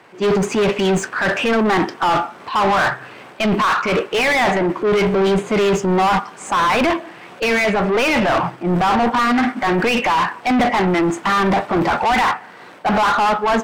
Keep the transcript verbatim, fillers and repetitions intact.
due to C F E's curtailment of power. Impacted areas included Belize City's north side, areas of Ladeville in Belmopan, Dangrika, Independence, and Punta Gorda. The blackout was